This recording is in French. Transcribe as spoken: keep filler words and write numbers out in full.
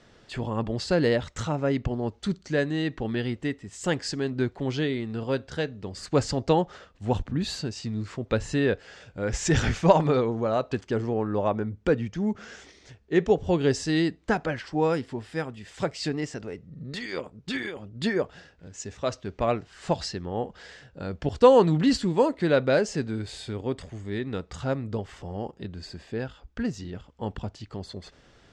Tu auras un bon salaire, travaille pendant toute l'année pour mériter tes cinq semaines de congé et une retraite dans soixante ans, voire plus, s'ils nous font passer euh, ces réformes. Euh, voilà, peut-être qu'un jour on ne l'aura même pas du tout. Et pour progresser, t'as pas le choix, il faut faire du fractionné, ça doit être dur, dur, dur. Ces phrases te parlent forcément. Euh, pourtant, on oublie souvent que la base, c'est de se retrouver notre âme d'enfant et de se faire plaisir en pratiquant son sport.